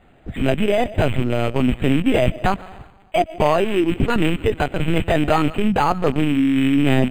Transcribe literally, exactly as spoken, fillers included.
sulla diretta, sulla conduzione in diretta, e poi ultimamente sta trasmettendo anche in D A B, quindi in